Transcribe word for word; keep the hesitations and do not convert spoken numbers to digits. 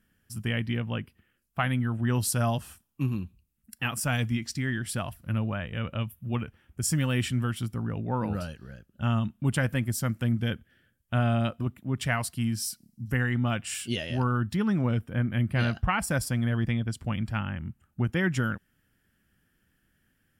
the idea of like finding your real self mm-hmm. outside of the exterior self in a way of, of what the simulation versus the real world. Right, right. Um, which I think is something that uh, the Wachowskis very much yeah, yeah. were dealing with and, and kind yeah. of processing and everything at this point in time with their journey.